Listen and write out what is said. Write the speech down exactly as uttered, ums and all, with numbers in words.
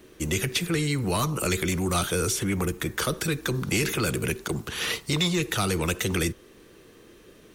இந்நிகழ்ச்சிகளை வான் அலைகளினூடாக செவிமடுக்க காத்திருக்கும் நேர்கள் அனைவருக்கும் இனிய காலை வணக்கங்களை